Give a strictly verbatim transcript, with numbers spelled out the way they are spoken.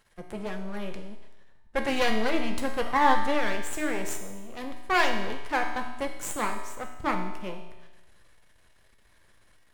at the young lady. But the young lady took it all very seriously, and finally cut a thick slice of plum cake.